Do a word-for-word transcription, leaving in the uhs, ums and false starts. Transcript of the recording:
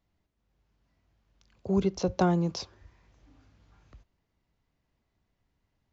курица танец